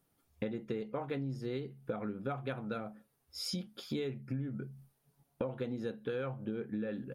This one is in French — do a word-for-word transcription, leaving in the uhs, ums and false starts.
Elle était organisée par le Vårgårda Cykelklubb, organisateur de l'L.